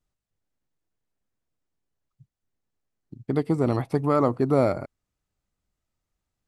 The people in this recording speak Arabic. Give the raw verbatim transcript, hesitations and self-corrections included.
كده كده انا محتاج بقى لو كده